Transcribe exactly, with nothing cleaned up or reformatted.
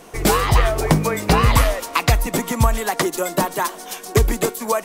I got to big money like a don dada. Baby, don't you worry,